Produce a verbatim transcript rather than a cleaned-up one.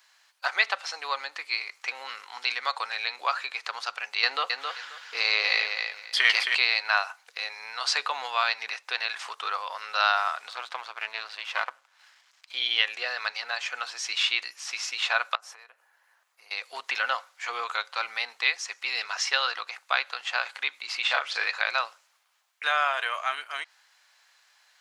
A mí me está pasando igualmente que tengo un, un dilema con el lenguaje que estamos aprendiendo, eh, sí, que es sí. que nada, eh, no sé cómo va a venir esto en el futuro. Onda, nosotros estamos aprendiendo C Sharp y el día de mañana yo no sé si, si C Sharp va a ser eh, útil o no. Yo veo que actualmente se pide demasiado de lo que es Python, JavaScript y C Sharp se deja de lado. Claro, a mí, a mí